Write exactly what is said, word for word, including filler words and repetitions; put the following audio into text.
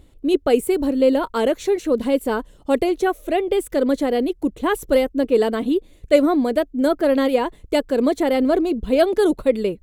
मी पैसे भरलेलं आरक्षण शोधायचा हॉटेलच्या फ्रंट डेस्क कर्मचाऱ्यांनी कुठलाच प्रयत्न केला नाही तेव्हा मदत न करणाऱ्या त्या कर्मचाऱ्यांवर मी भयंकर उखडले.